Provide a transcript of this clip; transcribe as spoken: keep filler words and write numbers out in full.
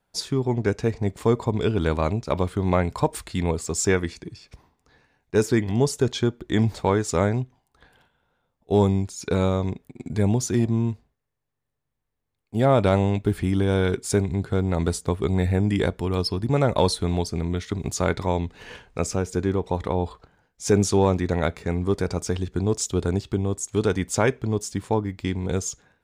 Ausführung der Technik vollkommen irrelevant, aber für mein Kopfkino ist das sehr wichtig. Deswegen muss der Chip im Toy sein und ähm, der muss eben ja dann Befehle senden können, am besten auf irgendeine Handy-App oder so, die man dann ausführen muss in einem bestimmten Zeitraum. Das heißt, der Dildo braucht auch Sensoren, die dann erkennen, wird er tatsächlich benutzt, wird er nicht benutzt, wird er die Zeit benutzt, die vorgegeben ist,